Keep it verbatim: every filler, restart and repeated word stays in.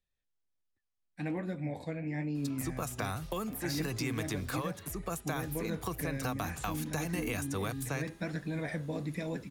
Superstar und sichere dir mit dem Code Superstar zehn Prozent Rabatt auf deine erste Website.